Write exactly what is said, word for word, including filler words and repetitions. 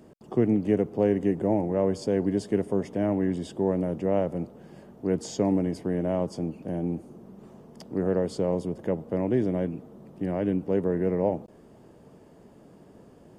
couldn't get a play to get going. We always say we just get a first down, we usually score on that drive, and we had so many three and outs, and, and we hurt ourselves with a couple penalties, and I, you know, I didn't play very good at all.